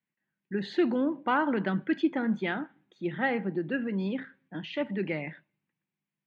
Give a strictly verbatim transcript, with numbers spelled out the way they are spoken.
Le second parle d'un petit Indien qui rêve de devenir un chef de guerre.